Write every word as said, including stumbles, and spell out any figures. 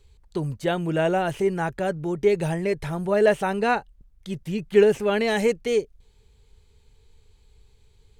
तुमच्या मुलाला असे नाकात बोटे घालणे थांबवायला सांगा. किती किळसवाणे आहे ते.